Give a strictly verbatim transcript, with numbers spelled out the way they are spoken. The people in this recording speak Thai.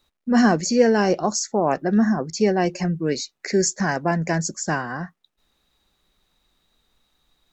มหาวิทยาลัยออกซฟอร์ดและมหาวิทยาลัยเคมบริดจ์คือสถาบันการศึกษา